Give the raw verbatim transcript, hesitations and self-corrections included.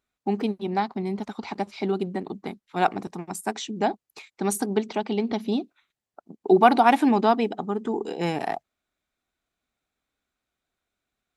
ممكن يمنعك من إن أنت تاخد حاجات حلوة جدًا قدّام، فلأ ما تتمسكش بده، تمسّك بالtrack اللي أنت فيه، وبرضه عارف الموضوع بيبقى برضه آآ